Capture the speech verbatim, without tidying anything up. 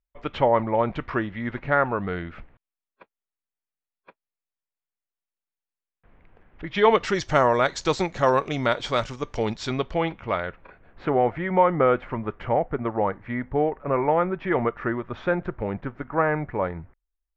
the timeline to preview the camera move. The geometry's parallax doesn't currently match that of the points in the point cloud, so I'll view my merge from the top in the right viewport and align the geometry with the center point of the ground plane.